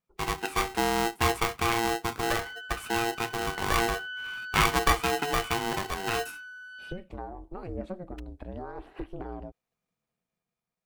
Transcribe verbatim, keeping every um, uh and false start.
Sí, claro, no, y eso que cuando entregas la